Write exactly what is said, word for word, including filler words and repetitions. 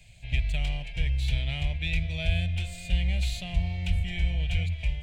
Guitar picks and I'll be glad to sing a song if you'll just